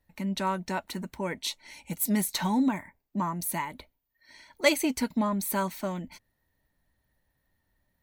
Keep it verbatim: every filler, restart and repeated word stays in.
and jogged up to the porch. "It's Miss Tomer," Mom said. Lacey took Mom's cell phone